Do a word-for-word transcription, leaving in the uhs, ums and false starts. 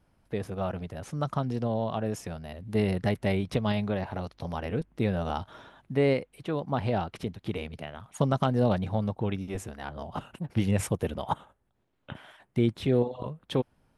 ペースがあるみたいな、そんな感じのあれですよね。で、だいたいいちまん円ぐらい払うと泊まれるっていうのが、で、一応、まあ部屋はきちんと綺麗みたいな、そんな感じのが日本のクオリティですよね。あの、ビジネスホテルの。で、一応、